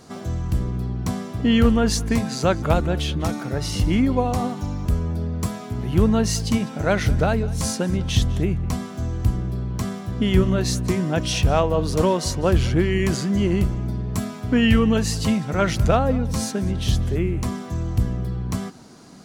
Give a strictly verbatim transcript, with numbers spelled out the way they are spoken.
Юность, ты загадочно красива, в юности рождаются мечты. Юность, ты начало взрослой жизни, в юности рождаются мечты.